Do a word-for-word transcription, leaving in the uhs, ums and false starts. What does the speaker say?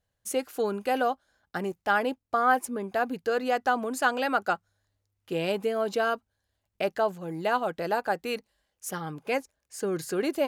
सेक phone केलो आनी तांणी पांच मिण्टां भितर येतां म्हूण सांगलें म्हाका. केदें अजाप! एका व्हडल्या होटॅलाखातीर सामकेंच सडसडीत हें!